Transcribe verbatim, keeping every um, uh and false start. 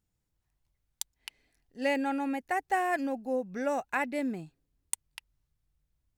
Le nɔnɔmetata nogo blɔ aɖe me,